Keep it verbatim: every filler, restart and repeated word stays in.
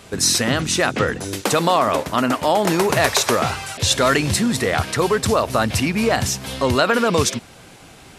with Sam Shepard. Tomorrow on an all-new Extra. Starting Tuesday, October twelfth on T B S. eleven of the most